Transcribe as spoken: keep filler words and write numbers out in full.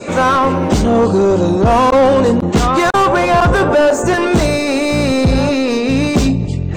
I'm so good alone, and you bring out the best in me.